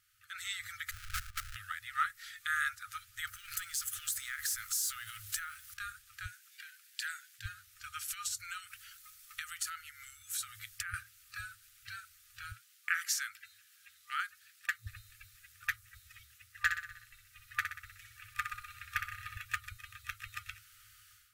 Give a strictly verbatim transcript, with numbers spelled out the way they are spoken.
And here you can be already, right? And the, the important thing is, of course, the accents. So we go da, da, da, da, da, da, da. The first note every time you move, so we get da, da, da, da, accent, right?